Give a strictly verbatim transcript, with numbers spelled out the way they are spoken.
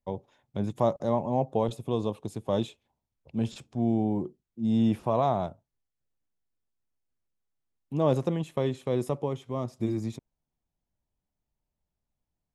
Mas ele fa- é uma, é uma aposta filosófica que você faz, mas tipo, e falar, ah, não, exatamente faz, faz essa aposta, tipo, ah, se Deus existe,